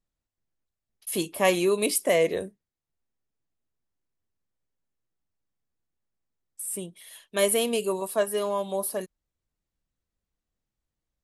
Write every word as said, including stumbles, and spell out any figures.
Fica aí o mistério. Sim. Mas, hein, amiga, eu vou fazer um almoço ali.